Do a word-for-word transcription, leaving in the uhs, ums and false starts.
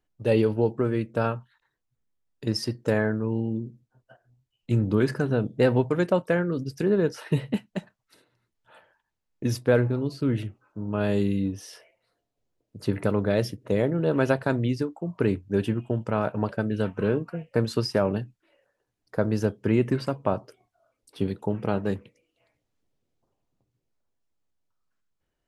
Daí eu vou aproveitar esse terno em dois casamentos. É, vou aproveitar o terno dos três eventos. Espero que eu não suje. Mas eu tive que alugar esse terno, né? Mas a camisa eu comprei. Eu tive que comprar uma camisa branca, camisa social, né? Camisa preta e o sapato. Tive que comprar daí.